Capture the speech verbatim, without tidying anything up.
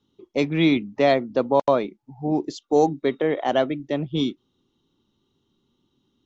agreed that the boy, who spoke better Arabic than he